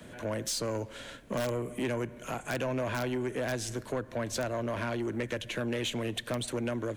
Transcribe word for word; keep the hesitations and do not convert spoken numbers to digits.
point. So, uh, you know, it, I don't know how you, as the court points out, I don't know how you would make that determination when it comes to a number of